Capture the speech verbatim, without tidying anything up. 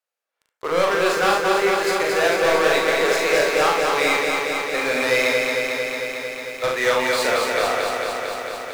But whoever does not believe is condemned already, because he has not believed in the name of the only Son of God.